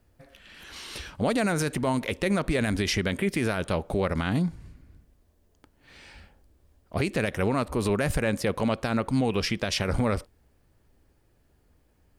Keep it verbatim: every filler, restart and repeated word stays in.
A Magyar Nemzeti Bank egy tegnapi elemzésében kritizálta a kormány a hitelekre vonatkozó referencia kamatának módosítására vonatkozó